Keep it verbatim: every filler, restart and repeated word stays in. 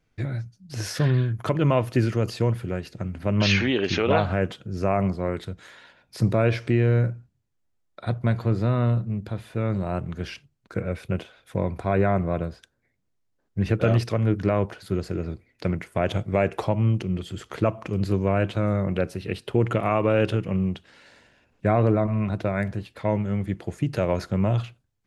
Ja, das ist so ein, kommt immer auf die Situation vielleicht an, wann man Schwierig, die oder? Wahrheit sagen sollte. Zum Beispiel hat mein Cousin einen Parfümladen gesch- geöffnet. Vor ein paar Jahren war das. Und ich habe da Ja. nicht dran geglaubt, so dass er das, damit weiter, weit kommt und dass es klappt und so weiter. Und er hat sich echt tot gearbeitet und jahrelang hat er eigentlich kaum irgendwie Profit daraus gemacht.